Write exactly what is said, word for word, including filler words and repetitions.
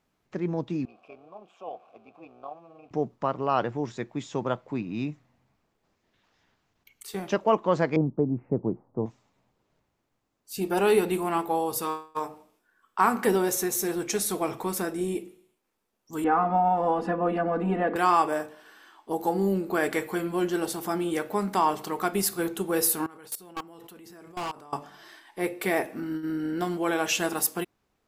altri motivi che non so e di cui non mi può parlare forse qui sopra qui, Sì. c'è qualcosa che impedisce questo. Sì, però io dico una cosa, anche dovesse essere successo qualcosa di, vogliamo, se vogliamo dire, grave, o comunque che coinvolge la sua famiglia e quant'altro, capisco che tu puoi essere una persona molto riservata e che mh, non vuole lasciare trasparire